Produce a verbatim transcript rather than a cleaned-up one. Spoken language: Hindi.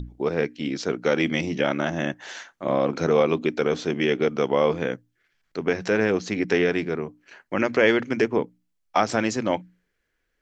वो है कि सरकारी में ही जाना है, और घर वालों की तरफ से भी अगर दबाव है तो बेहतर है उसी की तैयारी करो। वरना प्राइवेट में देखो, आसानी से नौकरी